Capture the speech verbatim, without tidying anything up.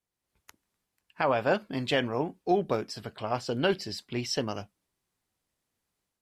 However, in general, all boats of a class are noticeably similar.